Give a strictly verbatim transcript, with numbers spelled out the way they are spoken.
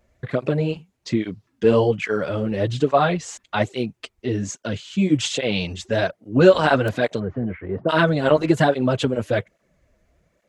your company to build your own edge device, I think is a huge change that will have an effect on this industry. It's not having, I don't think it's having much of an effect